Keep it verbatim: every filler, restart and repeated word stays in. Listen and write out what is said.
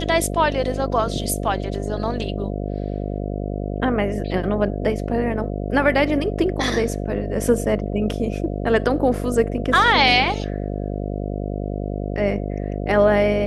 de dar spoilers, eu gosto de spoilers, eu não ligo. Ah, mas eu não vou dar spoiler, não. Na verdade, nem tem como dar spoiler dessa série. Tem que... Ela é tão confusa que tem que assistir. Ah, é? É. Ela é...